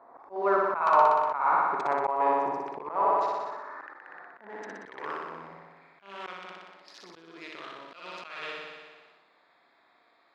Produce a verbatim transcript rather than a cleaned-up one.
Polar Pal pack, which I wanted since it came out. And it's adorable. Um, absolutely adorable. Double-sided.